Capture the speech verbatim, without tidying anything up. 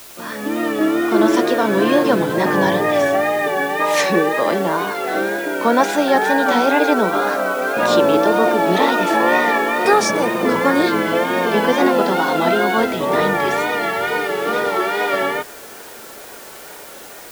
この先は無遊魚もいなくなるんです。すごいな。この水圧に耐えられるのは君と僕ぐらいですね。どうしてここに？陸でのことはあまり覚えていないんです。